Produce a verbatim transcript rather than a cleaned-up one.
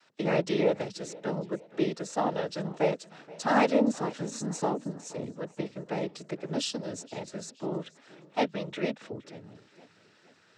The idea that a spill would be dishonoured and that Tidings of his insolvency would be conveyed to the commissioners at his board had been dreadful to me.